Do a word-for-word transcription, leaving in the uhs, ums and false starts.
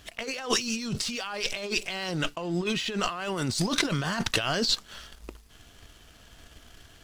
A L E U T I A N, Aleutian Islands. Look at a map, guys.